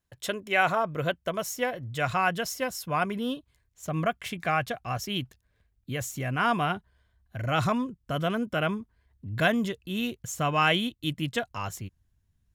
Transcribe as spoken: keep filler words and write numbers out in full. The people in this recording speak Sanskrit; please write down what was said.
गच्छन्त्याः बृहत्तमस्य जहाजस्य स्वामिनी संरक्षिका च आसीत्, यस्य नाम रहम् तदनन्तरं गञ्ज इ सवाई इति च आसीत्।